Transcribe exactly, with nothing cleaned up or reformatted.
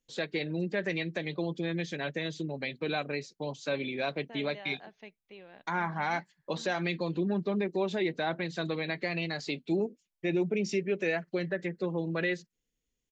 O sea, que nunca tenían también, como tú mencionaste en su momento, la responsabilidad afectiva Estabilidad que afectiva. ajá, Ujú. o sea, me contó un montón de cosas y estaba pensando, ven acá, nena, si tú desde un principio te das cuenta que estos hombres